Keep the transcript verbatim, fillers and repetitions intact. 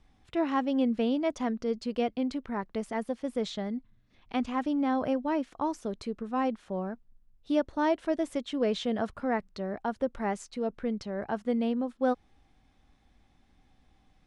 After having in vain attempted to get into practice as a physician, and having now a wife also to provide for, he applied for the situation of corrector of the press to a printer of the name of Will.